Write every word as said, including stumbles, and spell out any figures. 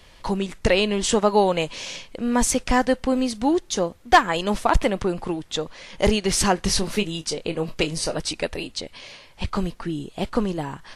come il treno il suo vagone. Ma se cado e poi mi sbuccio, dai, non fartene poi un cruccio. Rido e salto e son felice e non penso alla cicatrice. Eccomi qui, eccomi là,